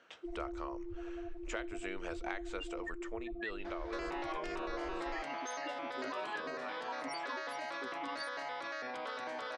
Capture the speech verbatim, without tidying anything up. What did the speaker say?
dot com. TractorZoom has access to over twenty billion dollars in